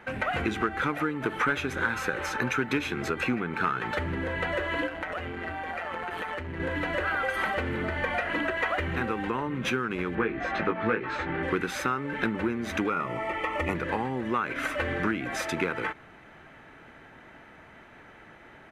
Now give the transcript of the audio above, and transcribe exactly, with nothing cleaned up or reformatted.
is recovering the precious assets and traditions of humankind. And a long journey awaits to the place where the sun and winds dwell, and all life breathes together.